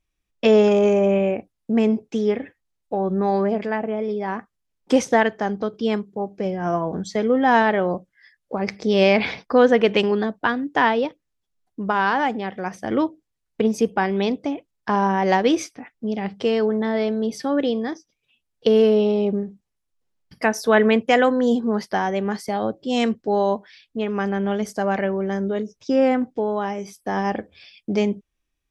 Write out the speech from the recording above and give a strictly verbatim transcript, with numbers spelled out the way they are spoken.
eh, mentir o no ver la realidad que estar tanto tiempo pegado a un celular o cualquier cosa que tenga una pantalla va a dañar la salud, principalmente a la vista. Mira que una de mis sobrinas eh, casualmente a lo mismo, estaba demasiado tiempo, mi hermana no le estaba regulando el tiempo a estar dentro